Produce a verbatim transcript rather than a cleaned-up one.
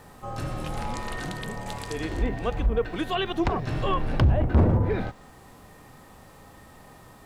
तेरी इतनी हिम्मत कि तूने पुलिस वाले पे थूका?